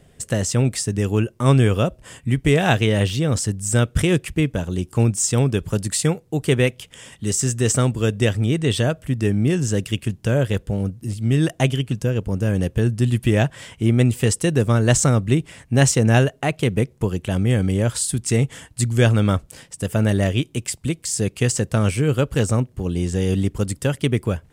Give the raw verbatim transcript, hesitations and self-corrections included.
qui se déroule en Europe, l'U P A a réagi en se disant préoccupé par les conditions de production au Québec. Le six décembre dernier, déjà, plus de mille agriculteurs, répond... mille agriculteurs répondaient à un appel de l'U P A et manifestaient devant l'Assemblée nationale à Québec pour réclamer un meilleur soutien du gouvernement. Stéphane Allary explique ce que cet enjeu représente pour les, les producteurs québécois.